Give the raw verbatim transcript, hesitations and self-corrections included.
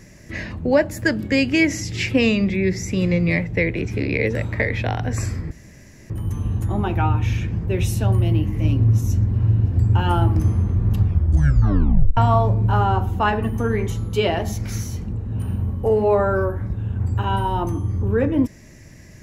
What's the biggest change you've seen in your thirty-two years at Kershaw's? Oh my gosh, there's so many things. Um, well, uh, five and a quarter inch discs or um, ribbons.